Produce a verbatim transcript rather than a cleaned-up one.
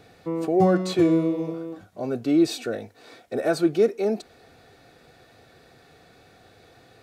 four, two on the D string. And as we get into